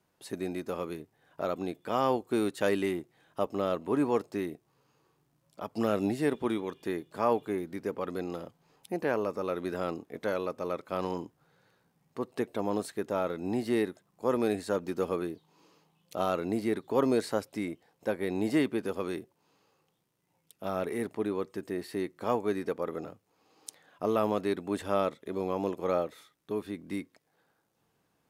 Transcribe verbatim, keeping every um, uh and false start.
সেদিন দিতে হবে। আর আপনি কাউকে চাইলে আপনার পরিবর্তে, আপনার নিজের পরিবর্তে কাউকে দিতে পারবেন না। এটা আল্লাহ তাআলার বিধান, এটা আল্লাহ তাআলার কানুন। প্রত্যেকটা মানুষকে তার নিজের কর্মের হিসাব দিতে হবে, আর নিজের কর্মের শাস্তি তাকে নিজেই পেতে হবে, আর এর পরিবর্তে সে কাউকে দিতে পারবে না। আল্লাহ আমাদের বুঝার এবং আমল করার তৌফিক দিক।